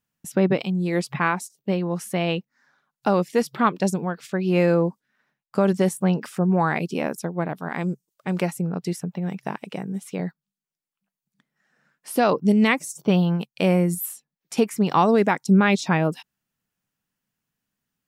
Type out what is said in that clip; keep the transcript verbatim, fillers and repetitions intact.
this way, but in years past, they will say, oh, if this prompt doesn't work for you, go to this link for more ideas or whatever. I'm I'm guessing they'll do something like that again this year. So the next thing is takes me all the way back to my childhood.